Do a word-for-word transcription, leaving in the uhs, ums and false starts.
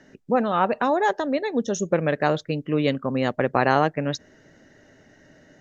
Bueno, a ve ahora también hay muchos supermercados que incluyen comida preparada, que no es